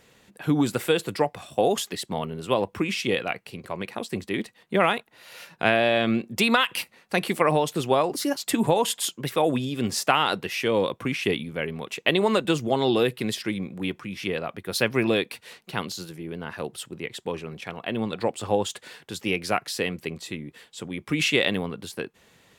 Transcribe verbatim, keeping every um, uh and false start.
who was the first to drop a horse this morning as well. Appreciate that, King Comic. How's things, dude? You all right? Um, D-Mac, thank you for a host as well. See, that's two hosts before we even started the show. Appreciate you very much. Anyone that does want to lurk in the stream, we appreciate that, because every lurk counts as a view, and that helps with the exposure on the channel. Anyone that drops a host does the exact same thing too. So we appreciate anyone that does that.